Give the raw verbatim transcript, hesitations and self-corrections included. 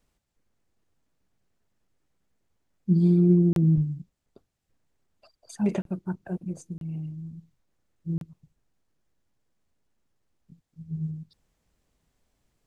うーん。すごい高かったですね。うん。うん。